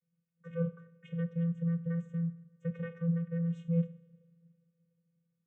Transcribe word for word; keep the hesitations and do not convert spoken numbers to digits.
Wróg przelatujący nad lasem zakratkał nagle na śmierć.